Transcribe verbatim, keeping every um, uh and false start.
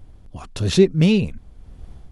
What does it mean?